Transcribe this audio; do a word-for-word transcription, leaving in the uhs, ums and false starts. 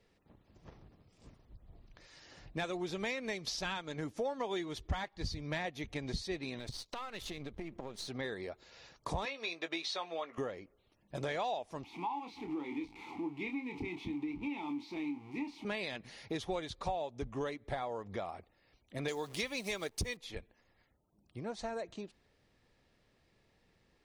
Now there was a man named Simon who formerly was practicing magic in the city and astonishing the people of Samaria, claiming to be someone great. And they all, from smallest to greatest, were giving attention to him, saying, this man is what is called the great power of God. And they were giving him attention. You notice how that keeps